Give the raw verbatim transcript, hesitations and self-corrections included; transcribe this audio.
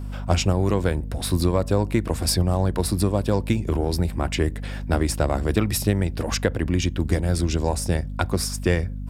až na úroveň posudzovateľky, profesionálnej posudzovateľky rôznych mačiek na výstavách. Vedeli by ste mi troška priblížiť tú genézu, že vlastne ako ste